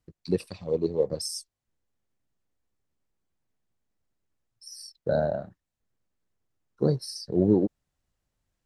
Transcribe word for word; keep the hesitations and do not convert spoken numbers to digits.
بتلف حواليه هو بس. ف- كويس.